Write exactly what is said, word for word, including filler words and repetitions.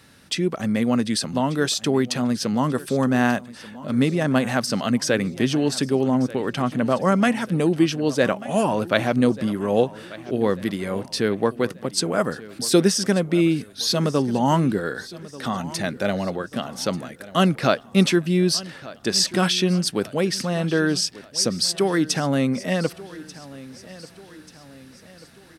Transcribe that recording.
YouTube, I may want to do some longer storytelling, some longer format. Uh, maybe I might have some unexciting visuals to go along with what we're talking about, or I might have no visuals at all if I have no B-roll or video to work with whatsoever. So this is going to be some of the longer content that I want to work on. Some like uncut interviews, discussions with Wastelanders, some storytelling, and of